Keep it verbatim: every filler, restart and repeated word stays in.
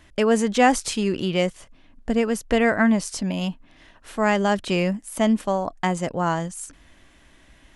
It was a jest to you, Edith, but it was bitter earnest to me, for I loved you, sinful as it was.